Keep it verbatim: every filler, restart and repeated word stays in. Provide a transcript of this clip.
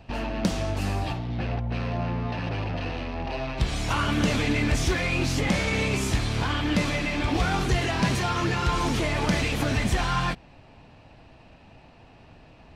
I'm living in a strange chase. I'm living in a world that I don't know. Get ready for the dark.